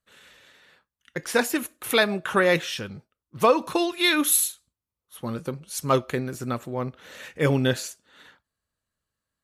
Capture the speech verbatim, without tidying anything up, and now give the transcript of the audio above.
Excessive phlegm creation. Vocal use. It's one of them. Smoking is another one. Illness.